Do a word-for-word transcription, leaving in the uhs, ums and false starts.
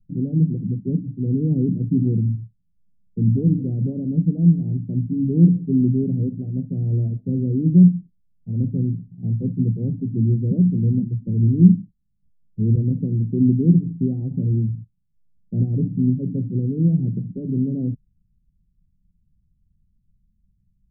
فلان في الإحداثيات الفلانية هيبقى فيه برج. البرج عبارة مثلا عن خمسين دور، كل دور هيطلع مثلا على كذا يوزر. أنا مثلا هنحط متوسط لليوزرات اللي هم المستخدمين، هيبقى مثلا لكل دور فيه عشرة يوزر. فأنا عرفت إن الحتة الفلانية هتحتاج إن أنا